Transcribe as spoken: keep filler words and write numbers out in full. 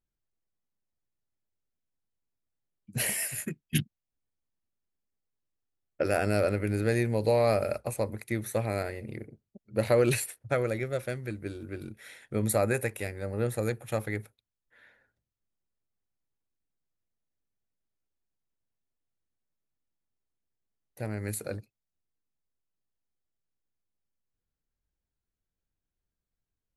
لا، انا انا بالنسبه لي الموضوع اصعب بكتير بصراحه يعني. بحاول بحاول اجيبها فاهم بال... بال... بال... بمساعدتك يعني، لو من غير مساعدتك مش عارف اجيبها. تمام، اسال.